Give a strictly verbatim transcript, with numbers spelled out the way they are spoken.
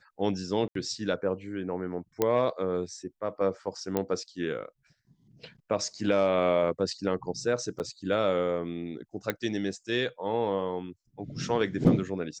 en disant que s'il a perdu énormément de poids, euh, c'est pas, pas forcément parce qu'il est, euh, parce qu'il a, parce qu'il a un cancer, c'est parce qu'il a euh, contracté une M S T en, euh, en couchant avec des femmes de journalistes.